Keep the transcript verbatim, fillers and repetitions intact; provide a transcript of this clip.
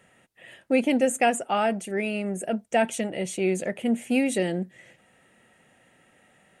We can discuss odd dreams, abduction issues, or confusion.